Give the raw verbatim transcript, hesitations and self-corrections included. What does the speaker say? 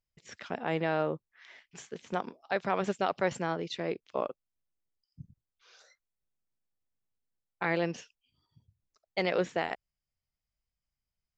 It's kind, I know it's it's not. I promise it's not a personality trait, but Ireland, and it was that